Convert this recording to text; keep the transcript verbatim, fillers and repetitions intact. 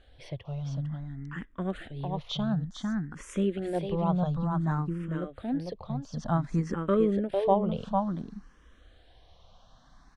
citoyenne, citoyenne, I offer you a chance, chance of saving, of the, saving brother the brother you love from the consequences of his, of his own, own folly. folly.